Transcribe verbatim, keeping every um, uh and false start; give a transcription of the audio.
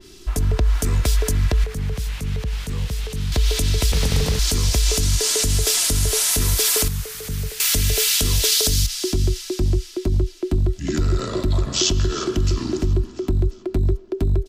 Yeah, I'm scared too.